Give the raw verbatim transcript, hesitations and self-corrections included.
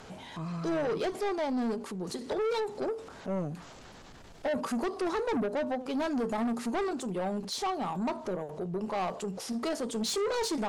아. 또 예전에는 그 뭐지 똠양꿍? 어. 어 그것도 한번 먹어보긴 했는데 나는 그거는 좀 영 취향이 안 맞더라고. 뭔가 좀 국에서 좀 신맛이 나